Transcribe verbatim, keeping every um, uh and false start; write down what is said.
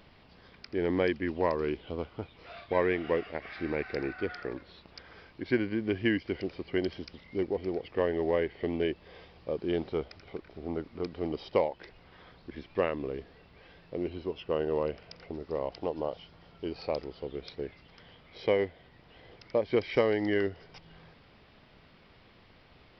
you know, maybe worry. Worrying won't actually make any difference. You see the, the huge difference between this is the, what's growing away from the uh, the inter from the, from the stock, which is Bramley, and this is what's growing away from the graft. Not much. These are saddles, obviously. So that's just showing you